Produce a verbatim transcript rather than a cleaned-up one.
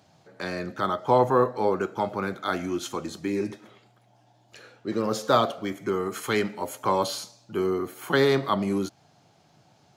and kind of cover all the components I use for this build. We're going to start with the frame, of course. The frame I'm using